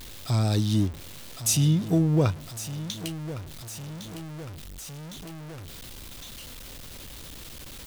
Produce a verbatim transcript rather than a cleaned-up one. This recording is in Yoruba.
ààyè tí ó wà.